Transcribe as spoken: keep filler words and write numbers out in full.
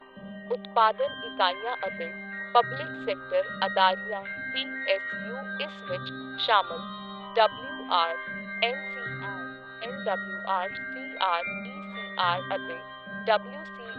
ਉਤਪਾਦਨ ਇਕਾਈਆਂ ਅਤੇ ਪਬਲਿਕ ਸੈਕਟਰ ਅਦਾਰਿਆਂ ਪੀ ਐਸ ਯੂ ਇਸ ਵਿੱਚ ਸ਼ਾਮਲ ਡਬਲਿਊ ਆਰ ਐਨ ਸੀ ਆਰ, ਐਨ W R, C R E C R ਅਤੇ ਡਬਲਿਊ ਸੀ